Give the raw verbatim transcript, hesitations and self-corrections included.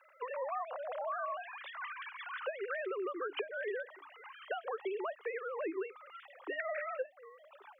Number generator. Not working in my favor lately.